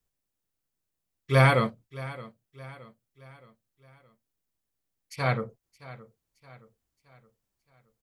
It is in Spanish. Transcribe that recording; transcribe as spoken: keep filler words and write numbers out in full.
Claro, claro, claro, claro, claro, claro, claro, claro, claro, claro.